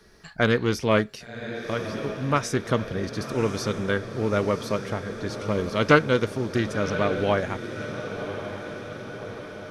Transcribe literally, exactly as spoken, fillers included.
And it was like, like massive companies, just all of a sudden, all their website traffic just closed. I don't know the full details about why it happened.